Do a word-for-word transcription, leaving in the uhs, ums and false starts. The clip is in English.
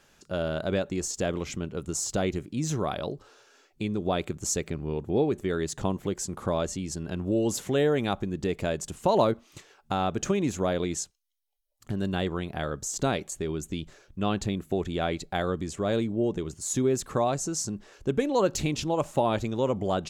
uh, about the establishment of the State of Israel in the wake of the Second World War, with various conflicts and crises and, and wars flaring up in the decades to follow uh, between Israelis and the neighbouring Arab states. There was the nineteen forty-eight Arab-Israeli War, there was the Suez Crisis, and there'd been a lot of tension, a lot of fighting, a lot of bloodshed